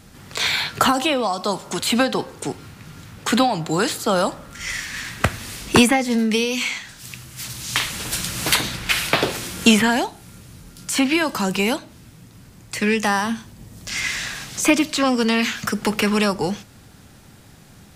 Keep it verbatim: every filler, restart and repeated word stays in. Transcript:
가게에 와도 없고 집에도 없고. 그동안 뭐 했어요? 이사 준비. 이사요? 집이요, 가게요? 둘 다. 새집 증후군을 극복해보려고.